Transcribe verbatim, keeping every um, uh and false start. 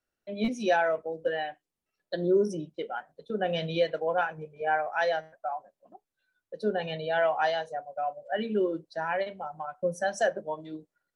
New Zealand or the New Zealand, the two Nangania, the Bora and the Yarrow Ayas, the two Nangania Ayas Yamagamo, Arilu, Jare, Mama, consensus at the bomb you